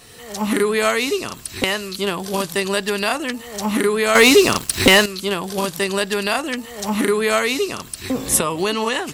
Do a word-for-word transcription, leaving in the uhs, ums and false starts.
here we are eating them. And, you know, one thing led to another, and here we are eating them. And, you know, one thing led to another, and here we are eating them. So win-win.